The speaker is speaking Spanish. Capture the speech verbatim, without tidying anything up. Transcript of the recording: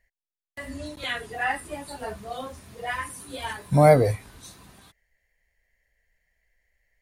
Niñas, gracias a las dos, gracias. Nueve.